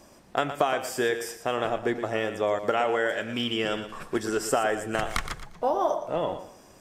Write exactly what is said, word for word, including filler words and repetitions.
I'm five six. I don't know how big my hands are, but I wear a medium, which is a size not. Oh. Oh.